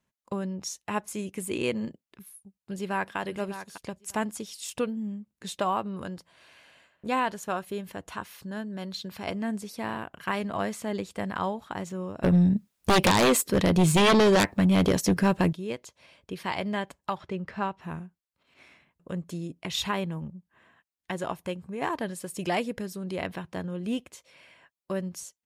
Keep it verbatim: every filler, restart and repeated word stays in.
und habe sie gesehen. Und sie war gerade, glaube ich, ich glaube zwanzig Stunden gestorben. Und ja, das war auf jeden Fall tough, ne? Menschen verändern sich ja rein äußerlich dann auch. Also ähm, der Geist oder die Seele, sagt man ja, die aus dem Körper geht, die verändert auch den Körper und die Erscheinung. Also oft denken wir, ja, dann ist das die gleiche Person, die einfach da nur liegt. Und